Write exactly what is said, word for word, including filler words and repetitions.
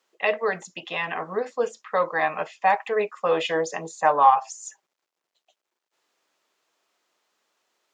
Edwards began a ruthless program of factory closures and sell-offs.